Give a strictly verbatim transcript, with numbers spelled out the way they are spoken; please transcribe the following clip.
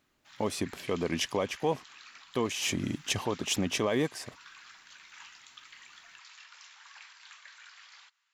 Осип Федорович Клочков, тощий чахоточный человек,